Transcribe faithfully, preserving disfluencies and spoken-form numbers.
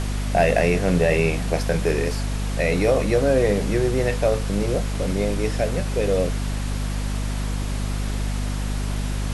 Ahí, ahí es donde hay bastante de eso. Eh, yo, yo, me, yo viví en Estados Unidos también diez años, pero